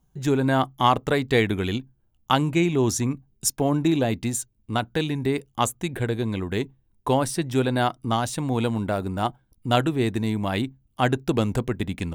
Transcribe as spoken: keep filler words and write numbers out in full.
ജ്വലന ആർത്രൈറ്റൈഡുകളിൽ ankylosing spondylitis നട്ടെല്ലിന്റെ അസ്ഥിഘടകങ്ങളുടെ കോശജ്വലന നാശം മൂലമുണ്ടാകുന്ന നടുവേദനയുമായി അടുത്ത് ബന്ധപ്പെട്ടിരിക്കുന്നു.